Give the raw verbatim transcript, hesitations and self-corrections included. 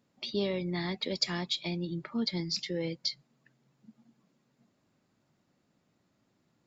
appear not to attach any importance to it.